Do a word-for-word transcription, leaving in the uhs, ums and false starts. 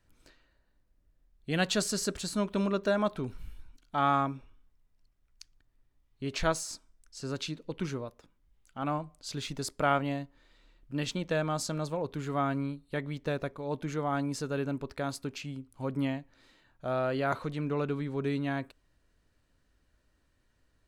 Je na čase se přesunout k tomuhle tématu a je čas se začít otužovat. Ano, slyšíte správně. Dnešní téma jsem nazval otužování. Jak víte, tak o otužování se tady ten podcast točí hodně. Já chodím do ledové vody nějak